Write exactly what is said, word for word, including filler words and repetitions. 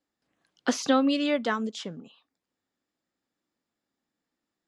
A snow meteor down the chimney.